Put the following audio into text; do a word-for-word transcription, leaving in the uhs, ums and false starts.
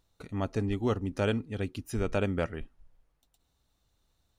ematen digu ermitaren eraikitze dataren berri.